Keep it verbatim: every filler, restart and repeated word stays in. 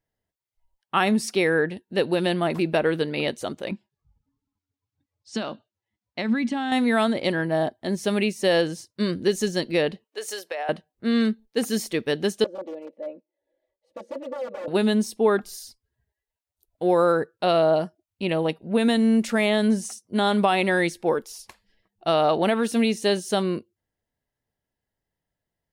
I'm scared that women might be better than me at something. So, every time you're on the internet and somebody says, mm, this isn't good, this is bad, mm, this is stupid, this doesn't do anything, specifically about women's sports, or, uh, you know, like women, trans, non-binary sports, uh, whenever somebody says some